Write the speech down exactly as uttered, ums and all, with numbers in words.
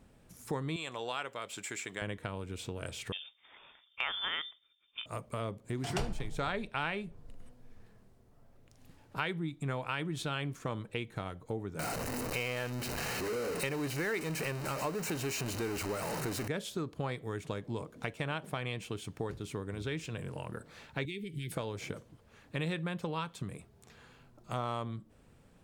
for me and a lot of obstetrician gynecologists the last straw. Uh, uh, it was really interesting. So I, I, I re, you know, I resigned from A C O G over that, and and it was very interesting. And other physicians did as well, because it gets to the point where it's like, look, I cannot financially support this organization any longer. I gave it my fellowship, and it had meant a lot to me. Um,